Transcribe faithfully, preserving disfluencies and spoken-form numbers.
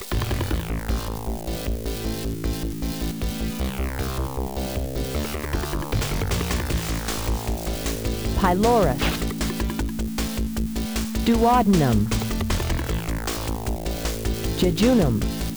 Pylorus. Duodenum. Jejunum.